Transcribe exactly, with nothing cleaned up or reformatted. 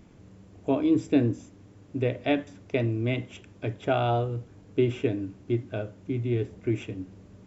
for instance the apps can match a child patient with a paediatrician